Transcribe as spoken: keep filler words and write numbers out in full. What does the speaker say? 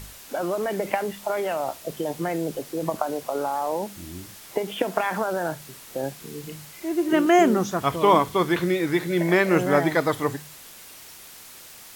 εδώ με δεκάμιση χρόνια εκλεγμένη με τον κύριο Παπα-Νικολάου, mm. τέτοιο πράγμα δεν αφήστε. Έδειχνε μένος αυτό. Αυτό, αυτό δείχνει, δείχνει μένος, δηλαδή καταστροφή.